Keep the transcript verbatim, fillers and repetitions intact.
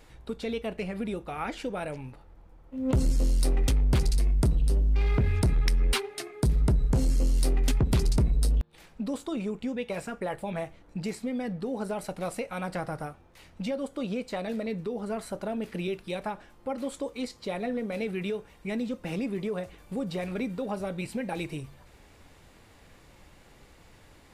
तो चलिए करते हैं वीडियो का शुभारंभ। दोस्तों YouTube एक ऐसा प्लेटफॉर्म है जिसमें मैं दो हज़ार सत्रह से आना चाहता था। जी हाँ दोस्तों, ये चैनल मैंने दो हज़ार सत्रह में क्रिएट किया था, पर दोस्तों इस चैनल में मैंने वीडियो यानी जो पहली वीडियो है वो जनवरी दो हज़ार बीस में डाली थी।